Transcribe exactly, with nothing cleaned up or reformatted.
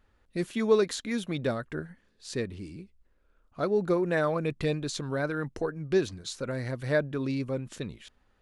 "If you will excuse me, Doctor," said he, "I will go now and attend to some rather important business that I have had to leave unfinished."